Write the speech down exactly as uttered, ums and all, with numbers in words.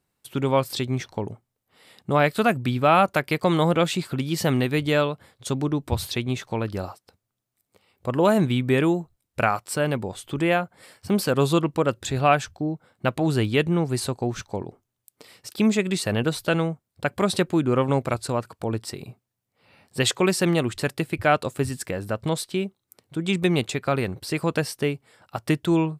studoval střední školu. No a jak to tak bývá, tak jako mnoho dalších lidí jsem nevěděl, co budu po střední škole dělat. Po dlouhém výběru práce nebo studia jsem se rozhodl podat přihlášku na pouze jednu vysokou školu. S tím, že když se nedostanu, tak prostě půjdu rovnou pracovat k policii. Ze školy jsem měl už certifikát o fyzické zdatnosti, tudíž by mě čekaly jen psychotesty a titul